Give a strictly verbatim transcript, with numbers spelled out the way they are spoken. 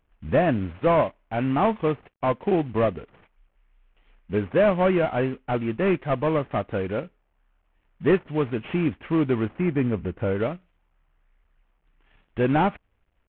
then Zor and Malchus are called brothers. This was achieved through the receiving of the Torah.